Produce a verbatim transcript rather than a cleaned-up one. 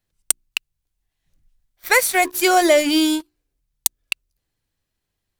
Fesretiwo le ɣi.